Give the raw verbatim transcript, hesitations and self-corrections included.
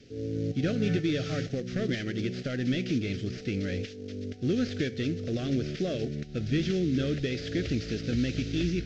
You don't need to be a hardcore programmer to get started making games with Stingray. Lua Scripting, along with Flow, a visual node-based scripting system, make it easy